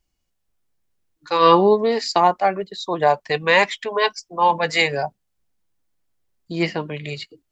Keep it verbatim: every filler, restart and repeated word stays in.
गाँवों में सात आठ बजे सो जाते हैं, मैक्स टू मैक्स नौ बजेगा, ये समझ लीजिए।